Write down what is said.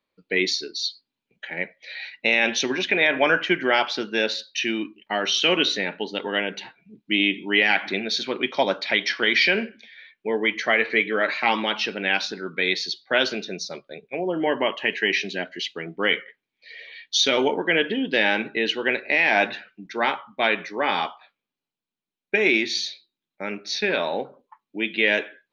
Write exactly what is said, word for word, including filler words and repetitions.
the bases. Okay, and so we're just going to add one or two drops of this to our soda samples that we're going to be reacting. This is what we call a titration, where we try to figure out how much of an acid or base is present in something. And we'll learn more about titrations after spring break. So what we're going to do then is we're going to add drop by drop base until we get